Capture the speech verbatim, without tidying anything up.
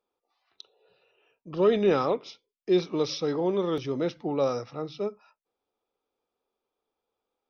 Roine-Alps és la segona regió més poblada de França per habitatges.